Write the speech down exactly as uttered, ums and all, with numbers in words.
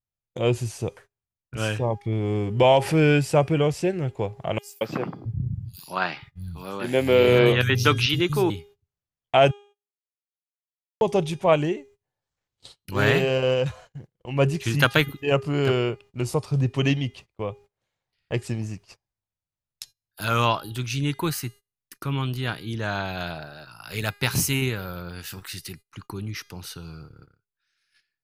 Ah, c'est ça. C'est Ouais. un peu. Bah, en fait, c'est un peu l'ancienne, quoi. À l'ancienne. Ouais. Ouais, Et ouais. même. Et euh, il euh, y avait Doc Gynéco. A entendu parler. Et Ouais. euh, on m'a dit que Tu c'est t'as pas écouté. c'était un peu euh, le centre des polémiques, quoi. Avec ses musiques. Alors, Doc Gynéco, c'est. Comment dire, il a, il a percé. Euh, je crois que c'était le plus connu, je pense. Euh,